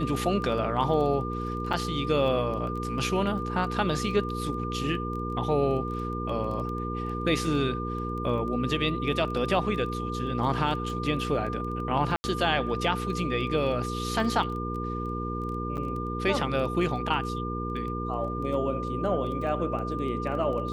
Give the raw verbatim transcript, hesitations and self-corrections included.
建筑风格了。然后它是一个怎么说呢？它他们是一个组织，然后呃类似呃我们这边一个叫德教会的组织，然后它组建出来的。然后它是在我家附近的一个山上，嗯，非常的恢宏大气。对，好，没有问题。那我应该会把这个也加到我的